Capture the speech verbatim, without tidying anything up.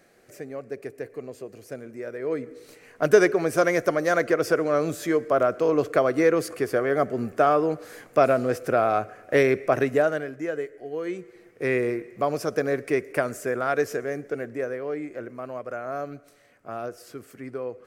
Señor, de que estés con nosotros en el día de hoy. Antes de comenzar en esta mañana, quiero hacer un anuncio para todos los caballeros que se habían apuntado para nuestra eh, parrillada en el día de hoy. Eh, vamos a tener que cancelar ese evento en el día de hoy. El hermano Abraham ha sufrido